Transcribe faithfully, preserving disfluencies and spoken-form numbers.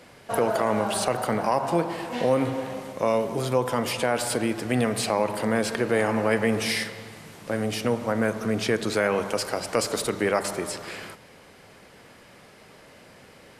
Vilkām sarkanu apli un uh, uzvilkām šķērsarīti viņam cauri, ka mēs gribējām, lai viņš, lai viņš, nu, lai mē, lai viņš iet uz elli, tas, kas, tas, kas tur bija rakstīts.